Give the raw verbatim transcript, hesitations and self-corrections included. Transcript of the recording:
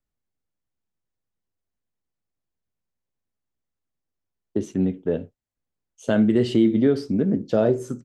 Kesinlikle. Sen bir de şeyi biliyorsun değil mi? Cahit Sıt